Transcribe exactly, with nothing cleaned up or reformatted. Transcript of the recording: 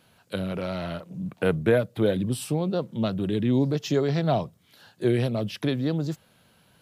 Era Beto, Hélio Bussunda, Madureira e Hubert, eu e Reinaldo. Eu e Reinaldo escrevíamos e